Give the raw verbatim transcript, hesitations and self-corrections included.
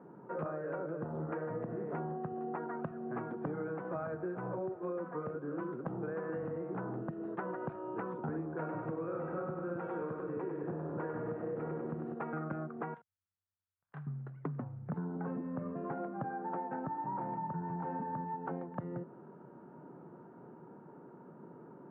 Fire spray and purify this overburdened place. The spring controller comes and shows his face.